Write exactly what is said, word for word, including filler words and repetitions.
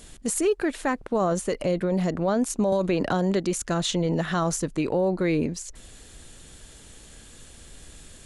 The secret fact was that Edwin had once more been under discussion in the house of the Orgreaves.